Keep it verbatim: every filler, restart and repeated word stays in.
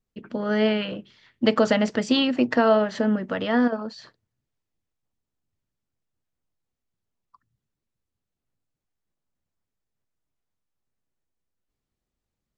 tipo de, de cosa en específica o son muy variados?